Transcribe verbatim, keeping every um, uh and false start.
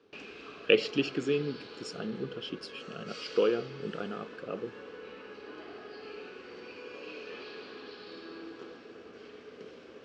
Rechtlich gesehen gibt es einen Unterschied zwischen einer Steuer und einer Abgabe.